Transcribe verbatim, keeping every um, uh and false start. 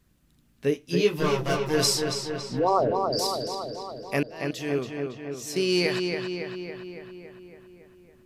the evil that this was, and, and to see